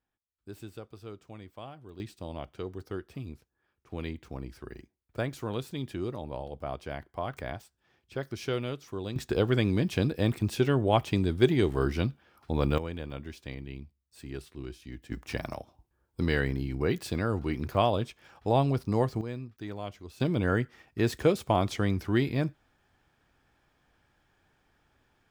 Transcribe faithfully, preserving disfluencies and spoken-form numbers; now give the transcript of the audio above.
This is episode twenty-five, released on October thirteenth, twenty twenty-three. Thanks for listening to it on the All About Jack podcast. Check the show notes for links to everything mentioned, and consider watching the video version on the Knowing and Understanding C S. Lewis YouTube channel. The Marion E. Waite Center of Wheaton College, along with Northwind Theological Seminary, is co-sponsoring three in